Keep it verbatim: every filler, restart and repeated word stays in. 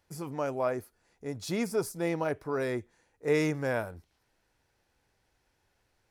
of my life. In Jesus' name I pray, amen.